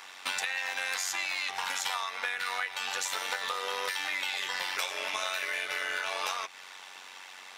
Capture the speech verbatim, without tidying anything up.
Tennessee, who's long been waiting just to load me. Blow Mud River on